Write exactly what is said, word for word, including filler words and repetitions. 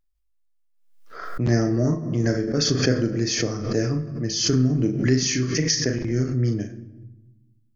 Néanmoins, il n'avait pas souffert de blessures internes, mais seulement de blessures extérieures mineures.